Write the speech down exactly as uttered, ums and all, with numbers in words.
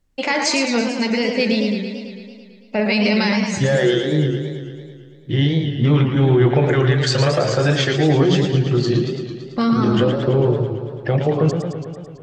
Cativa na bilheteria para vender mais. E aí, e, e eu, eu, eu comprei o livro semana passada, ele chegou hoje aqui, inclusive, e eu já Aham. tô até um pouco